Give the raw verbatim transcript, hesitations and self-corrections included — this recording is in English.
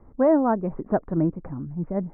"Well, I guess it's up to me to come," he said.